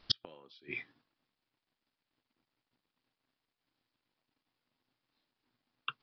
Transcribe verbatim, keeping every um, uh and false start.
policy.